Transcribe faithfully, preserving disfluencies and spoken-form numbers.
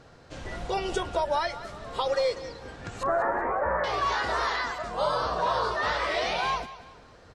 恭祝各位後年